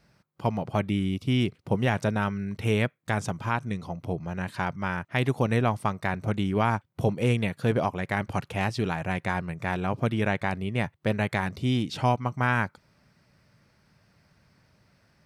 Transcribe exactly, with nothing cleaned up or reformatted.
พอเหมาะพอดีที่ผมอยากจะนำเทปการสัมภาษณ์หนึ่งของผมนะครับมาให้ทุกคนได้ลองฟังกันพอดีว่าผมเองเนี่ยเคยไปออกรายการพอดแคสต์อยู่หลายรายการเหมือนกันแล้วพอดีรายการนี้เนี่ยเป็นรายการที่ชอบมาก